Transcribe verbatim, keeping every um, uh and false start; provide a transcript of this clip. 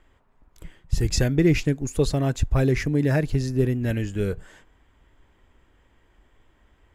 seksen bir yaşındaki usta sanatçı paylaşımıyla herkesi derinden üzdü.